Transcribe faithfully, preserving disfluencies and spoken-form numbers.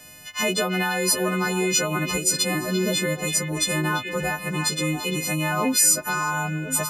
Hey Domino's, order my usual, one pizza, two, literally a pizza, will turn up without having to do anything else. Um,